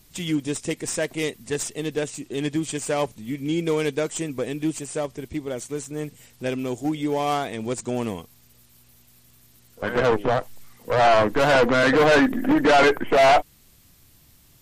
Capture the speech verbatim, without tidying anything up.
to you, just take a second, just introduce, introduce yourself. You need no introduction, but introduce yourself to the people that's listening. Let them know who you are and what's going on. Go ahead, Shot. Wow, go ahead, man. Go ahead. You got it, Shot.